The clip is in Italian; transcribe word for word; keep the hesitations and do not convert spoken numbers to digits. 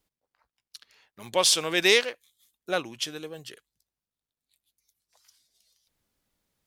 non possono vedere la luce dell'Evangelo.